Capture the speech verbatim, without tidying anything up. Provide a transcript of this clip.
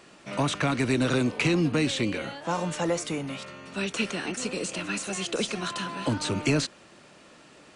Oscar-Gewinnerin Kim Basinger. Warum verlässt du ihn nicht? Weil Ted der Einzige ist, der weiß, was ich durchgemacht habe. Und zum ersten